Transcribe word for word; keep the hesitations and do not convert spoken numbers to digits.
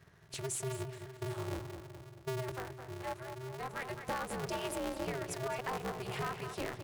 Juicy? No. Never, never, never in a thousand days and years would I ever be happy here.